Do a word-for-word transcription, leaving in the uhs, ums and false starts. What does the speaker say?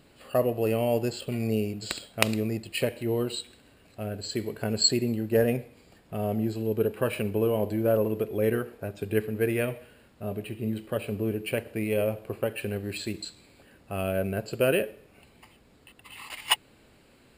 probably all this one needs. Um, you'll need to check yours uh, to see what kind of seating you're getting. Um, use a little bit of Prussian blue. I'll do that a little bit later. That's a different video. Uh, but you can use Prussian blue to check the uh, perfection of your seats. Uh, and that's about it.